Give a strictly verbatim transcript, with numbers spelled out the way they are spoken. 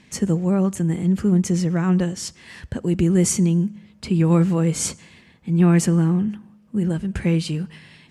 to the worlds and the influences around us, but we be listening to your voice and yours alone. We love and praise you.